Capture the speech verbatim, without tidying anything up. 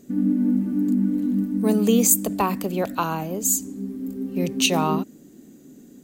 Release the back of your eyes, your jaw,